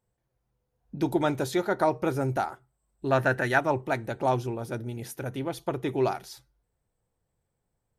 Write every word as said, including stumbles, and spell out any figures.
Documentació que cal presentar: la detallada al plec de clàusules administratives particulars.